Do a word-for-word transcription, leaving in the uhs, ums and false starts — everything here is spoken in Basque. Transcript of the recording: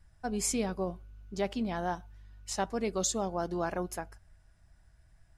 Biziago, jakina da, zapore gozoagoa du arrautzak.